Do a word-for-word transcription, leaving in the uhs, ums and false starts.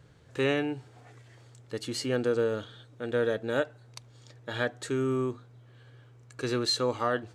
pin that you see under the under that nut. I had to, because it was so hard